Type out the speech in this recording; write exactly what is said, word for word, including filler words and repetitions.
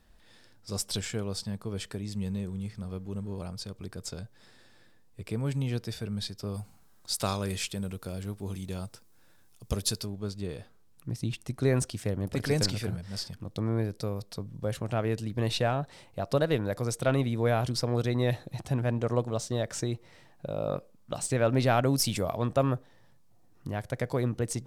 zastřešuje vlastně jako veškeré změny u nich na webu nebo v rámci aplikace. Jak je možné, že ty firmy si to stále ještě nedokážou pohlídat a proč se to vůbec děje? Myslíš ty klientské firmy? Ty klientské firmy, jasně. No to mi to, to budeš možná vědět líp než já. Já to nevím, jako ze strany vývojářů samozřejmě je ten vendor log vlastně jaksi uh, vlastně velmi žádoucí, že? A on tam nějak tak jako implicitně